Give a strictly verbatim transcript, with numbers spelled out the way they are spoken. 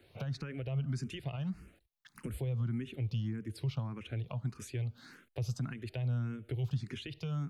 Dann steigen wir damit ein bisschen tiefer ein. Und vorher würde mich und die, die Zuschauer wahrscheinlich auch interessieren, was ist denn eigentlich deine berufliche Geschichte?